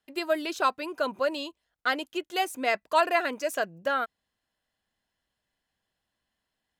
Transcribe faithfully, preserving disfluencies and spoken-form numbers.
किती व्हडली shopping company आनी कितले स्मॅप कॉल रे हांचे सद्दां!